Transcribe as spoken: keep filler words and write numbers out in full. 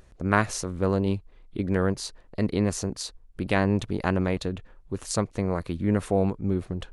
The mass of villainy, ignorance, and innocence began to be animated with something like a uniform movement.